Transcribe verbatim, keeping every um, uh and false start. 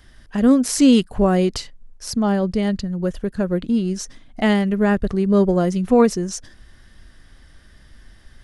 "I don't see quite," smiled Danton with recovered ease and rapidly mobilizing forces.